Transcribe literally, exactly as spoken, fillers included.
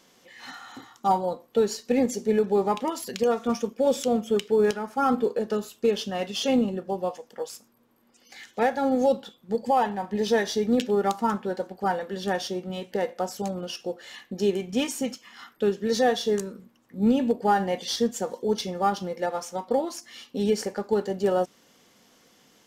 А вот, то есть, в принципе, любой вопрос. Дело в том, что по Солнцу и по Иерофанту это успешное решение любого вопроса. Поэтому вот буквально в ближайшие дни по Иерофанту, это буквально ближайшие дни пять, по Солнышку девять-десять. То есть в ближайшие дни буквально решится очень важный для вас вопрос. И если какое-то дело